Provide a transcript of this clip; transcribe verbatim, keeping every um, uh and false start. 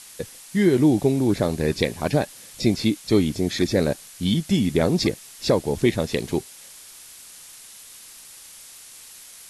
岳麓公路上的检查站近期就已经实现了一地两检，效果非常显著。